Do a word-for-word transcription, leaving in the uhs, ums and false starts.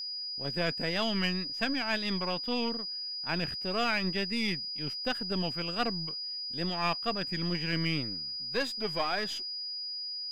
وذات يوم سمع الإمبراطور عن اختراع جديد يستخدم في الغرب لمعاقبة المجرمين. This device